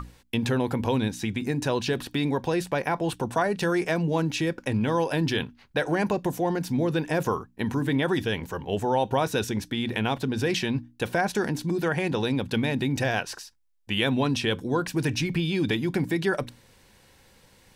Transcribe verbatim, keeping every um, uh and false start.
Internal components see the Intel chips being replaced by Apple's proprietary M one chip and Neural Engine that ramp up performance more than ever, improving everything from overall processing speed and optimization to faster and smoother handling of demanding tasks. The M one chip works with a G P U that you configure up